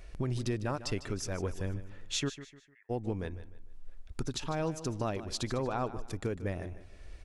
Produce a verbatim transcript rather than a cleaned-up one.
When he did not take Cosette with him, she returned to the old woman. But the child's delight was to go out with the good man.